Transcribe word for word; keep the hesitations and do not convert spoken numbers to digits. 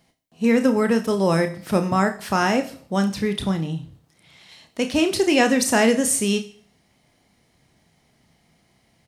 Hear the word of the Lord from Mark five, one through twenty. They came to the other side of the sea